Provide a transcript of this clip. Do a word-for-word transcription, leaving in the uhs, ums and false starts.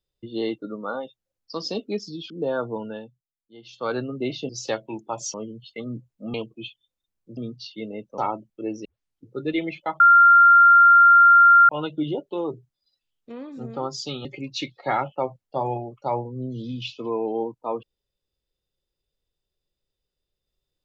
e tudo mais, são sempre esses que levam, né? E a história não deixa de século passado, a gente tem momentos de mentir, né? Então, por exemplo, poderíamos ficar falando aqui o dia todo. Uhum. Então, assim, criticar tal, tal, tal ministro ou tal